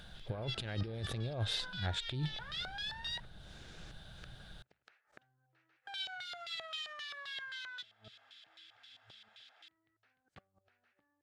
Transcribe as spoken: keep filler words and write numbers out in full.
Well, can I do anything else? asked he.